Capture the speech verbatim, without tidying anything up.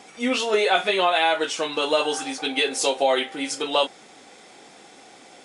Usually, I think on average, from the levels that he's been getting so far, he's been level